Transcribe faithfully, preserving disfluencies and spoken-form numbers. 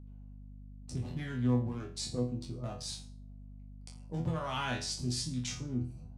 to hear your word spoken to us. Open our eyes to see truth